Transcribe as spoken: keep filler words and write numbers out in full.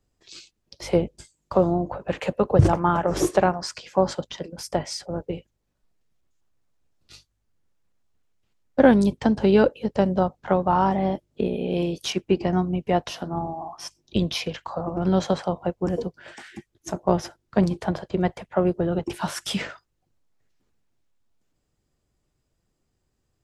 Sì, comunque, perché poi quell'amaro strano schifoso c'è lo stesso, capito? Però ogni tanto io, io tendo a provare i cibi che non mi piacciono s- in circolo, non lo so se lo fai pure tu, questa cosa, che ogni tanto ti metti a provi quello che ti fa schifo.